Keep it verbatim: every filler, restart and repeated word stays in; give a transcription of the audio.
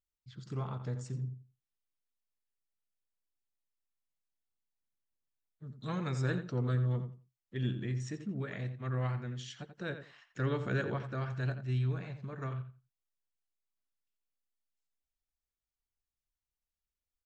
شفت الوقعة بتاعت سيدي؟ اه انا زعلت والله. هو ال- السيتي وقعت مرة واحدة، مش حتى تراجع في أداء واحدة واحدة، لا دي وقعت مرة واحدة.